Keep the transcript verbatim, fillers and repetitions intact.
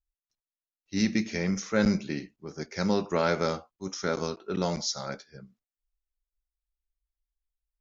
He became friendly with a camel driver who traveled alongside him.